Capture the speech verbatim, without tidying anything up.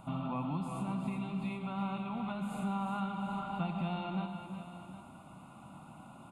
وبست الجبال بسا فكانت